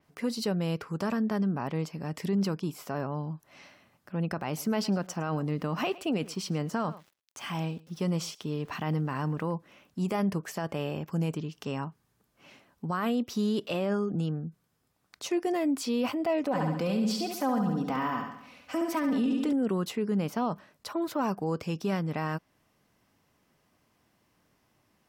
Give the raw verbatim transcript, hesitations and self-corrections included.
목표 지점에 도달한다는 말을 제가 들은 적이 있어요. 그러니까 말씀하신 것처럼 오늘도 화이팅 외치시면서 잘 이겨내시길 바라는 마음으로 이 단 독서대 보내드릴게요. 와이비엘님, 출근한 지 한 달도 안 된 신입사원입니다. 항상 일 등으로 출근해서 청소하고 대기하느라